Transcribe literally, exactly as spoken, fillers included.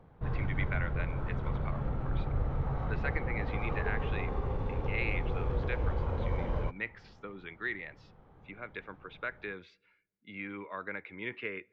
the team to be better than its most powerful person. The second thing is you need to actually engage those differences. You need to mix those ingredients. If you have different perspectives, you are going to communicate